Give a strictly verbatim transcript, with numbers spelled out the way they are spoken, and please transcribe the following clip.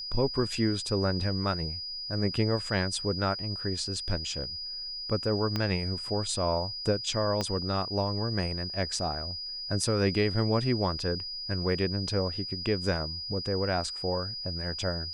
Pope refused to lend him money, and the King of France would not increase his pension. But there were many who foresaw that Charles would not long remain in exile, and so they gave him what he wanted, and waited until he could give them what they would ask for in their turn.